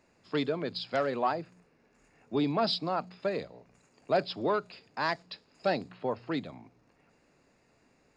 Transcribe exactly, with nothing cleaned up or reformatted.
freedom, its very life. We must not fail. Let's work, act, think for freedom.